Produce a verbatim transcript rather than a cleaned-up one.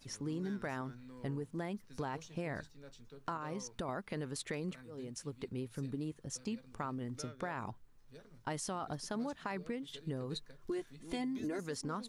Lean and brown, and with lank black hair. Eyes, dark and of a strange brilliance, looked at me from beneath a steep prominence of brow. I saw a somewhat high-bridged nose with thin, nervous nostrils.